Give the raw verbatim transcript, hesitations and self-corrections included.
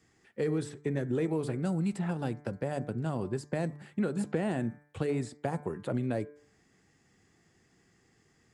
It was in the label was like, no, we need to have like the band, but no, this band, you know, this band plays backwards. I mean, like